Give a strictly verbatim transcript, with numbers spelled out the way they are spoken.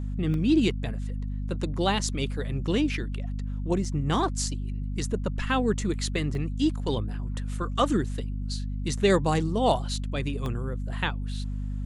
an immediate benefit that the glassmaker and glazier get. What is not seen is that the power to expend an equal amount for other things is thereby lost by the owner of the house.